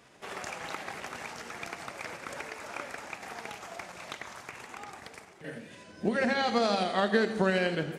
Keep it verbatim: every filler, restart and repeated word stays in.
We're going to have uh, our good friend